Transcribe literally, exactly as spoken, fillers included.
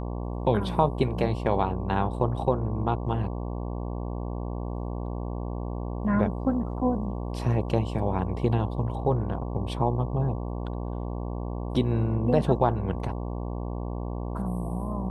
ผมชอบกินแกงเขียวหวานน้ำข้นๆมากๆแบบน้ำข้นใช่แกงเขียวหวานที่น้ำข้นๆอ่ะผมชอบมากๆกินๆกินกับได้ทุกวันเหมือนกันอ๋อ